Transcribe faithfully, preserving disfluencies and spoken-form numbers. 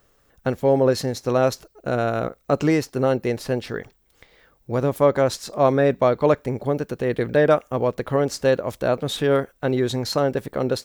and formally since the last, uh, at least the nineteenth century. Weather forecasts are made by collecting quantitative data about the current state of the atmosphere and using scientific understanding